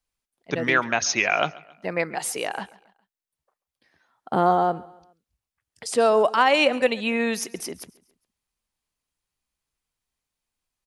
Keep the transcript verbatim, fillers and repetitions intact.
The Myrmecia. The Myrmecia. Um, so I am going to use, it's, it's